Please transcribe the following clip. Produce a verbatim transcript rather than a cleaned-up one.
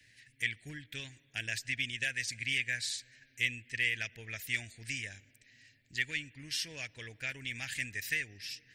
el culto a las divinidades griegas entre la población judía. Llegó incluso a colocar una imagen de Zeus